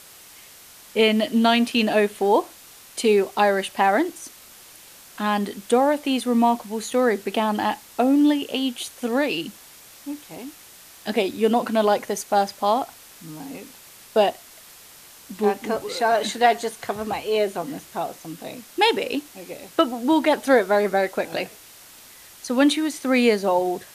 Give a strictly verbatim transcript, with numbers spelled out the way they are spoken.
in nineteen oh four to Irish parents, and Dorothy's remarkable story began at only age three. Okay. Okay, you're not going to like this first part. Right. But... We'll, co- shall, should I just cover my ears on this part or something? Maybe. Okay. But we'll get through it very, very quickly. Right. So when she was three years old,